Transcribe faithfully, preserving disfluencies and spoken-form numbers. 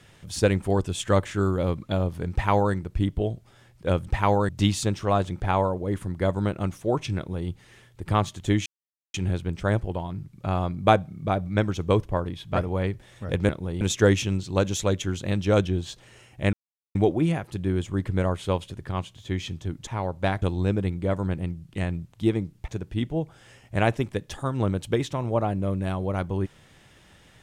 of setting forth a structure of, of empowering the people, of power, decentralizing power away from government. Unfortunately, the Constitution has been trampled on um, by by members of both parties, by right. the way, right. admittedly, administrations, legislatures, and judges. And what we have to do is recommit ourselves to the Constitution, to power back to limiting government and, and giving to the people. And I think that term limits, based on what I know now, what I believe,